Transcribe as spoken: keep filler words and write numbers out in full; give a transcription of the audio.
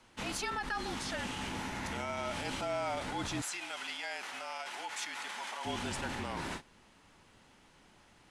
И чем это лучше? Это очень сильно влияет на общую теплопроводность окна.